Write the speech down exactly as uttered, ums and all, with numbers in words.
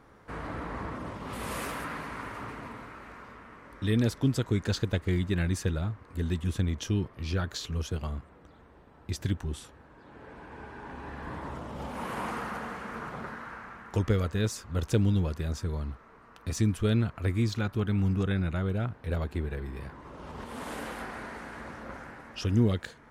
Lehen hezkuntzako ikasketak egiten ari zela, gelditu zen itzu Jacques Losega. Istripuz. Kolpe batez, bertze mundu batean zegoen. Ezin zuen argislatuaren munduaren arabera erabaki bere bidea. Soinuak